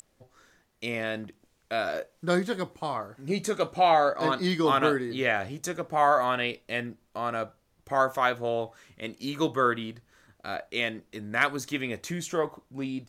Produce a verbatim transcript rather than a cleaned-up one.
and uh, no, he took a par. He took a par on an eagle on birdied. A, yeah, he took a par on a and on a par five hole and eagle birdied, uh, and and that was giving a two stroke lead